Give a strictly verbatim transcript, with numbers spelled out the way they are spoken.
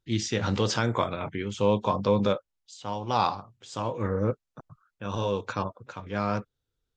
一些很多餐馆啊，比如说广东的烧腊、烧鹅，然后烤烤鸭